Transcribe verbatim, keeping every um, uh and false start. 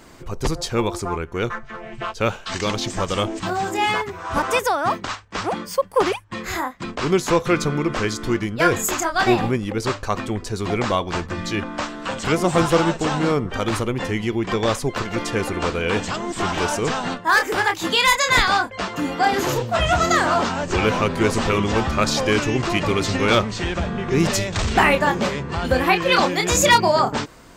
밭에서 체험학습을 할 거야. 자, 이거 하나씩 받아라. 밭에서요? 어? 소쿠리? 오늘 수확할 작물은 베지토이드인데 뽑으면 입에서 각종 채소들을 마구내 뿜지. 그래서 한 사람이 뽑으면 다른 사람이 대기하고 있다가 소쿠리를 채소를 받아야 해. 준비됐어? 아, 그거 다 기계를 하잖아요. 누가 여기서 소쿠리를 받아요? 원래 학교에서 배우는 건 다 시대에 조금 뒤떨어진 거야. 에이지. 말도 안 돼. 이건 할 필요가 없는 짓이라고.